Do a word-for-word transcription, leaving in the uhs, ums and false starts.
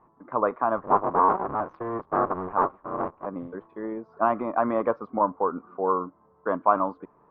like kind of have that in that series more than we have for like any other series. And I, I mean, I guess it's more important for grand finals because